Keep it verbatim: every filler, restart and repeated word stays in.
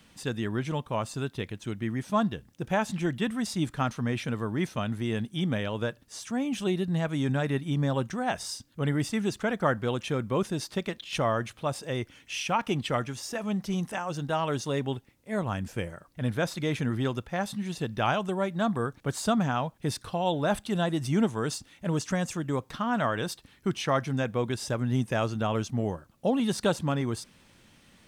said the original cost of the tickets would be refunded. The passenger did receive confirmation of a refund via an email that strangely didn't have a United email address. When he received his credit card bill, it showed both his ticket charge plus a shocking charge of seventeen thousand dollars labeled airline fare. An investigation revealed the passengers had dialed the right number, but somehow his call left United's universe and was transferred to a con artist who charged him that bogus seventeen thousand dollars more. Only discussed money was